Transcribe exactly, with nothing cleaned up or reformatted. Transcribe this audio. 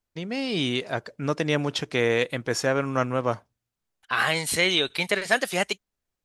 Anime y ac- no tenía mucho que empecé a ver una nueva. Ah, en serio, qué interesante. Fíjate